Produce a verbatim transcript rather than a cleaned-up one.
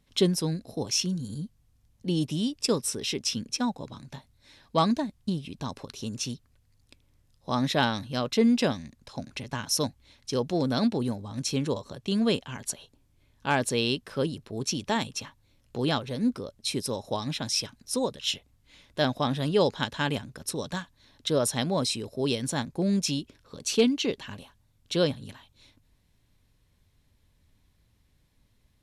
真宗和稀泥。李迪就此事请教过王旦，王旦一语道破天机。皇上要真正统治大宋，就不能不用王钦若和丁谓二贼。二贼可以不计代价，不要人格去做皇上想做的事，但皇上又怕他两个做大，这才默许呼延赞攻击和牵制他俩。这样一来，